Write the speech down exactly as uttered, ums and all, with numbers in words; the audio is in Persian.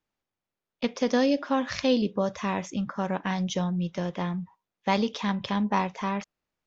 ابتدای کار خیلی با ترس این کار را انجام میدادم ولی کم کم بر ترس